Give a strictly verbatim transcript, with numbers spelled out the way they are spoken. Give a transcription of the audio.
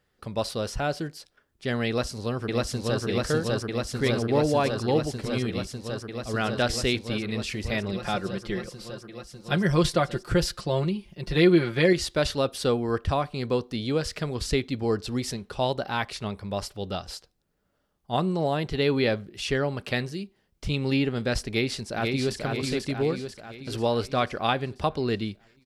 combustible hazards, generate lessons learned from lessons learned from lessons learned, creating a worldwide global community around dust safety and industries handling powdered materials. I'm your host, Doctor Chris Cloney, and today we have a very special episode where we're talking about the U S Chemical Safety Board's recent call to action on combustible dust. On the line today we have Cheryl McKenzie, Team Lead of Investigations at the U S Chemical Safety Board, as well as Doctor Ivan Papalides,